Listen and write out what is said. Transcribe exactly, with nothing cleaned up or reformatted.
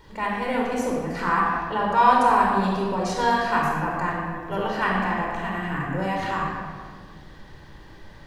การให้เร็วที่สุดนะคะแล้วก็จะมีกิฟต์วอเชอร์ค่ะสำหรับการลดราคาในการรับประทานอาหารด้วยค่ะ